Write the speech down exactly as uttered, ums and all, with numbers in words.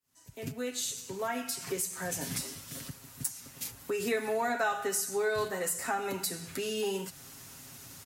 in which light is present. We hear more about this world that has come into being